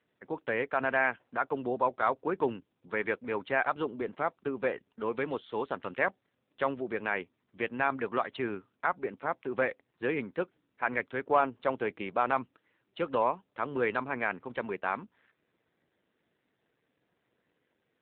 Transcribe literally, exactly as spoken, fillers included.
Quốc tế Canada đã công bố báo cáo cuối cùng về việc điều tra áp dụng biện pháp tự vệ đối với một số sản phẩm thép. Trong vụ việc này, Việt Nam được loại trừ áp biện pháp tự vệ dưới hình thức hạn ngạch thuế quan trong thời kỳ ba năm, trước đó tháng mười năm hai nghìn không trăm mười tám.